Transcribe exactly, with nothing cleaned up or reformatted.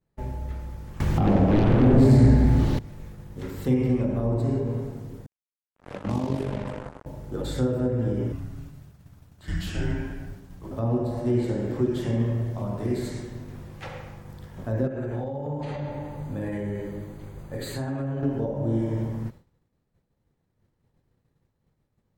你 thinking about it， about your servant teaching about this and preaching on this, and that we all may examine what we